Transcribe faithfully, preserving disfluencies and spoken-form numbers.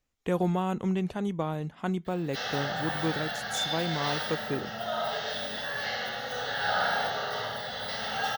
Der Roman um den Kannibalen Hannibal Lecter wurde bereits zweimal verfilmt.